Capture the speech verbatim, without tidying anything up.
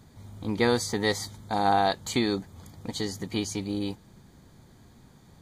and goes to this uh, tube, which is the P C B.